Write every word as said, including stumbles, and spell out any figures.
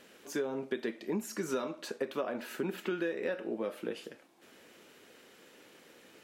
Der Ozean bedeckt insgesamt etwa ein Fünftel der Erdoberfläche.